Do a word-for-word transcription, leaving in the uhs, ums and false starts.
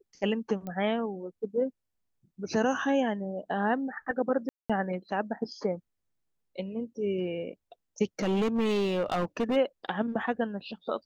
اتكلمت معاه وكده. بصراحة يعني أهم حاجة برضه، يعني ساعات بحس إن أنت تتكلمي أو كده، أهم حاجة إن الشخص